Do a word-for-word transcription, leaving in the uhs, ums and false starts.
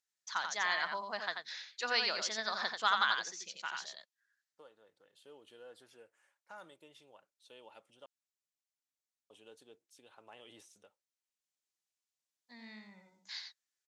吵架，然后会很就会有一些那种很抓马的事情发生。对对对，所以我觉得就是它还没更新完，所以我还不知道。我觉得这个这个还蛮有意思的。嗯，